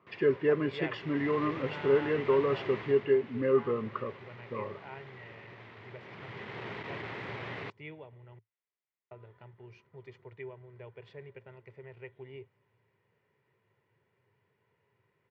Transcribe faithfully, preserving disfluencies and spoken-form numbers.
Stellt med seks millioner Australian dollars dotierte Melbourne Cup dar. Del campus multiesportiu amb un deu per cent i per tant el que fem és recollir